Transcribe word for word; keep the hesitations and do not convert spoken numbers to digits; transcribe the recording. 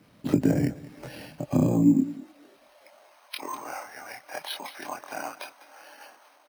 a day. Um, well, you make that supposed to be like that.